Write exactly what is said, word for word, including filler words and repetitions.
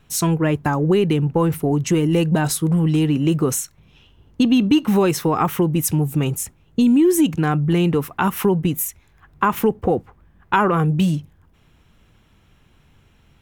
songwriter wey dem born for Ojuelegba, Surulere, Lagos. E be big voice for Afrobeat movement. Im music na blend of Afrobeat, Afropop, R and B,